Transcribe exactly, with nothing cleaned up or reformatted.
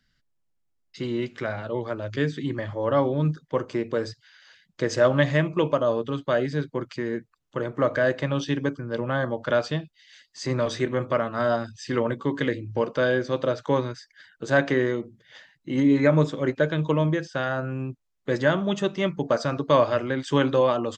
Sí, claro, ojalá que es, y mejor aún, porque pues que sea un ejemplo para otros países, porque, por ejemplo, acá de qué nos sirve tener una democracia si no sirven para nada, si lo único que les importa es otras cosas. O sea que, y digamos, ahorita acá en Colombia están, pues ya mucho tiempo pasando para bajarle el sueldo a los